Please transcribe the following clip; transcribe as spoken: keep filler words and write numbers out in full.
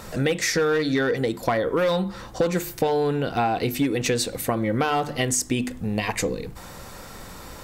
Make sure you're in a quiet room. Hold your phone uh, a few inches from your mouth and speak naturally.